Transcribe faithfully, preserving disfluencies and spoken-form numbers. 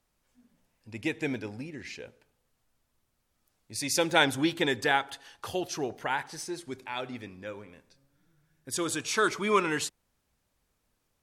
and to get them into leadership. You see, sometimes we can adapt cultural practices without even knowing it. And so as a church, we want to understand